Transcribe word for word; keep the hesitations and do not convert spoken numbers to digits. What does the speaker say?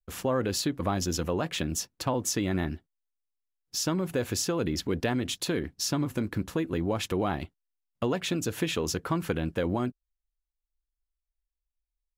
the Florida Supervisors of Elections told C N N. Some of their facilities were damaged too, some of them completely washed away. Elections officials are confident there won't